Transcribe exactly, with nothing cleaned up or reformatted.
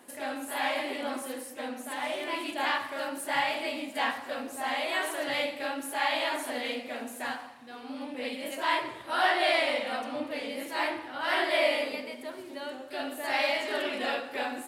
Comme ça, il y a des danseuses comme ça, il y a la guitare comme ça, et des guitares comme ça, et un soleil comme ça, et un soleil comme ça. Dans mon pays d'Espagne, olé, dans mon pays d'Espagne, olé. Il y a des torridos comme ça, il y a des torridos comme ça.